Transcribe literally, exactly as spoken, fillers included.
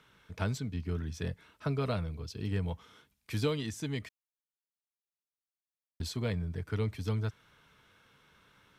단순 비교를 이제 한 거라는 거죠. 이게 뭐 규정이 있으면 수가 있는데 그런 규정 자체가